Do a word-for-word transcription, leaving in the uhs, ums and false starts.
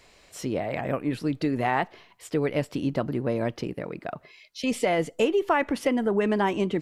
C A. I don't usually do that. Stewart, S T E W A R T. There we go. She says, eighty-five percent of the women I interviewed